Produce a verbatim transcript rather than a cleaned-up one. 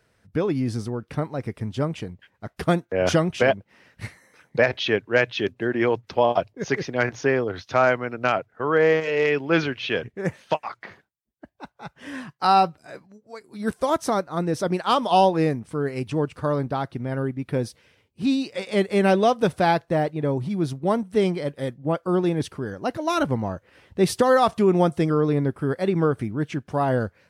Billy uses the word cunt like a conjunction. A cunt yeah. junction. Bat shit, rat shit, dirty old twat, sixty-nine sailors, tie him in a knot. Hooray, lizard shit. Fuck. Uh, your thoughts on, on this? I mean, I'm all in for a George Carlin documentary because he, and, and I love the fact that, you know, he was one thing at, at one, early in his career, like a lot of them are. They start off doing one thing early in their career. Eddie Murphy, Richard Pryor,